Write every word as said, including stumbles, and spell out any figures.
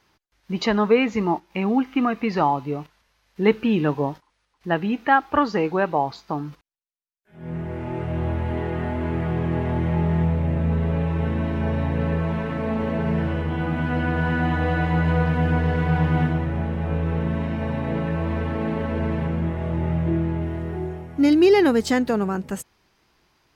Diciannovesimo e ultimo episodio. L'epilogo. La vita prosegue a Boston. Nel millenovecentonovantasei